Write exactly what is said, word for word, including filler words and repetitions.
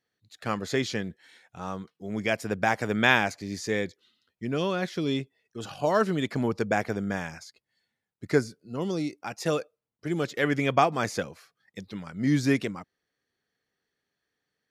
conversation um, when we got to the back of the mask, he said, you know, actually, it was hard for me to come up with the back of the mask because normally I tell pretty much everything about myself and through my music and my